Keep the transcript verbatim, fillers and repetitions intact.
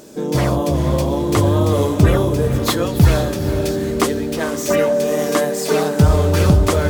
Whoa, whoa, whoa, living too fast. It be kinda sick, man, that's why I don't do work.